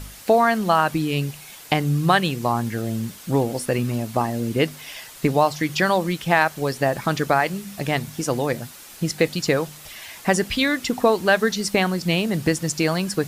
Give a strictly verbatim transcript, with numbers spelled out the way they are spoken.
foreign lobbying and money laundering rules that he may have violated. The Wall Street Journal recap was that Hunter Biden, again, he's a lawyer, he's fifty-two, has appeared to, quote, leverage his family's name in business dealings with